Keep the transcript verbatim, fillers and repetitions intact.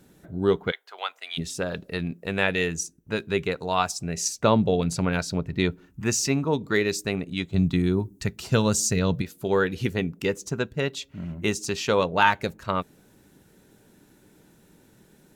real quick to one thing you said, and, and that is that they get lost and they stumble when someone asks them what they do. The single greatest thing that you can do to kill a sale before it even gets to the pitch mm. is to show a lack of confidence.